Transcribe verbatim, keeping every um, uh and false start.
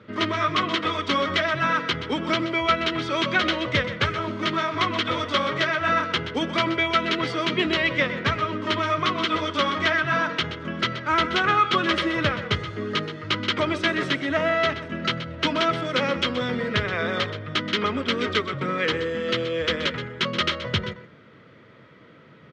Mamudu Jogoto.